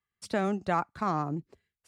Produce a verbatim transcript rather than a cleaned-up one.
stone dot com